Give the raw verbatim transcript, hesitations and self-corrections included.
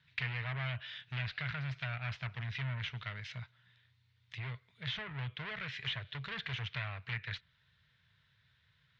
que llegaba las cajas hasta, hasta por encima de su cabeza. Tío, eso lo, tú lo reci- o sea, ¿tú crees que eso está playtest?